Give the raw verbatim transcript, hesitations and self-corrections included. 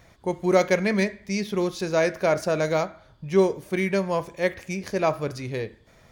को पूरा करने में तीस रोज से ज़ायद का अरसा लगा, जो फ्रीडम ऑफ एक्ट की खिलाफ वर्जी है।